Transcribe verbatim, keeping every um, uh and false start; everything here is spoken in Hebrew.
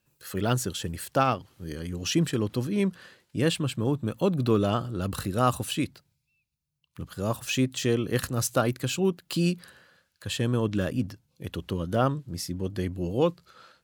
פרילנסר שנפטר, והיורשים שלו טובים, יש משמעות מאוד גדולה לבחירה החופשית. לבחירה החופשית של איך נעשתה ההתקשרות, כי קשה מאוד להעיד את אותו אדם, מסיבות די ברורות,